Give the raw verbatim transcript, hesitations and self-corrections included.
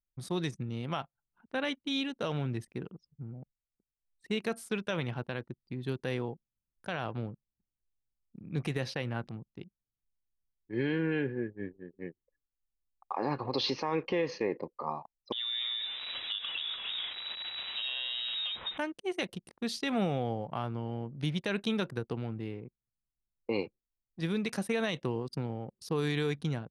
そうですね。まあ、働いているとは思うんですけど、その生活するために働くっていう状態を、からもう抜け出したいなと思って。うーん、うん、うん、うん。あ、なんか本当資産形成とか、関係性は結局しても、あの、ビビたる金額だと思うんで、ええ、自分で稼がないと、その、そういう領域には